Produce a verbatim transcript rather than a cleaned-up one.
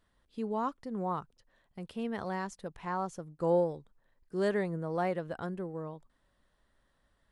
He walked and walked, and came at last to a palace of gold, glittering in the light of the underworld.